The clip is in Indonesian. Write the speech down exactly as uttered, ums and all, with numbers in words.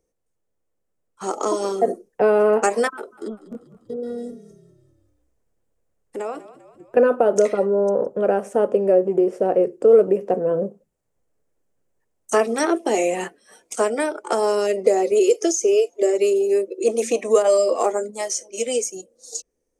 Heeh. Eh, Karena mm, kenapa? Kenapa tuh kamu ngerasa tinggal di desa itu lebih tenang? Karena apa ya? Karena eh, dari itu sih, dari individual orangnya sendiri sih.